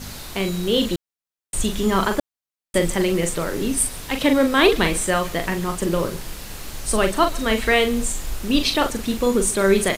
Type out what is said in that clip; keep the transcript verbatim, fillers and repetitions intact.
and maybe seeking out other and telling their stories, I can remind myself that I'm not alone. So I talked to my friends, reached out to people whose stories I